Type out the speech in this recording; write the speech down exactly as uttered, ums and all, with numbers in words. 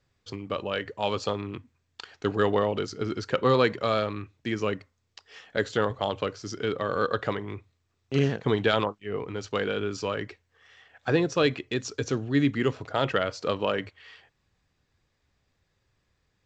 but like all of a sudden the real world is is, is or like um these like external conflicts is, is, are are coming yeah coming down on you in this way that is like, I think it's like it's it's a really beautiful contrast of like